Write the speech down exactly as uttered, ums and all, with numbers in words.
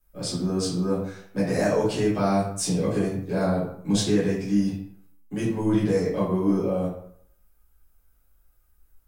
og så videre, og så videre. Men det er okay bare at tænke, okay, jeg, måske er det ikke lige mit mood i dag at gå ud og